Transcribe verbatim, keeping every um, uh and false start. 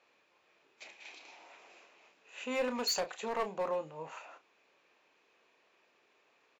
фильмы с актером бурунов